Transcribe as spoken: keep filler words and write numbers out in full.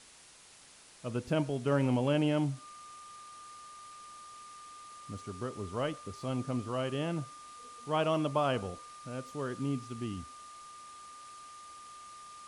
of the temple during the millennium. Mister Britt was right. The sun comes right in, right on the Bible. That's where it needs to be.